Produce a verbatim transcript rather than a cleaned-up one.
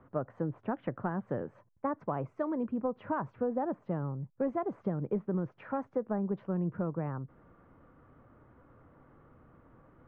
books and structure classes. That's why so many people trust Rosetta Stone. Rosetta Stone is the most trusted language learning program.